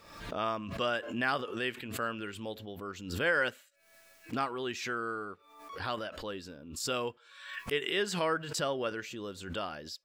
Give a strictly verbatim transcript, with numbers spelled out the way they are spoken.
Um, but now that they've confirmed there's multiple versions of Aerith, not really sure how that plays in. So it is hard to tell whether she lives or dies.